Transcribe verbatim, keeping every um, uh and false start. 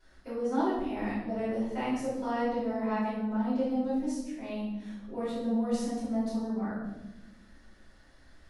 It was not apparent whether the thanks applied to her having reminded him of his train or to the more sentimental remark.